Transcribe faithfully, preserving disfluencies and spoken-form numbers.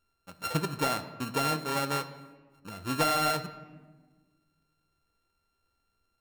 Look at the guy. He's gone forever. No, he's uh